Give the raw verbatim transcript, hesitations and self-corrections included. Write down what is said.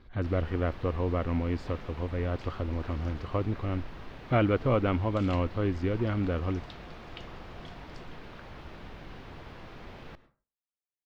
از برخی رفتارها و برنامه‌های استارتاپ‌ها و یا حتی خدمات آنها انتقاد می‌کنند و البته آدم‌ها و نهادهای زیادی هم در حال